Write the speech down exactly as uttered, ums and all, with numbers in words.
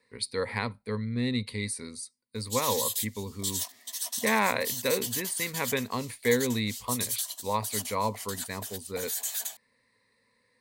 There's there have there are many cases as well of people who, yeah, it does did seem have been unfairly punished, lost their job for examples that